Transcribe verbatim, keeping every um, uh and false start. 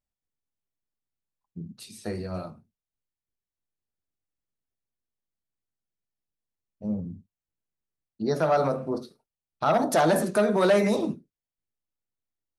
जी, सही जवाब। हम्म। ये सवाल मत पूछ। हाँ, मैंने चालीस का भी बोला ही नहीं।